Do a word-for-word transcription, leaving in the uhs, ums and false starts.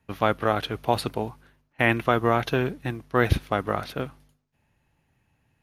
of vibrato possible: hand vibrato and breath vibrato.